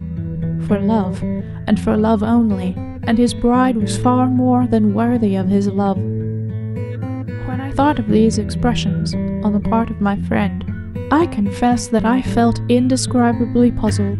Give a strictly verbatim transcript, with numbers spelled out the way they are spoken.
For love, and for love only, and his bride was far more than worthy of his love. When I thought of these expressions on the part of my friend, I confess that I felt indescribably puzzled.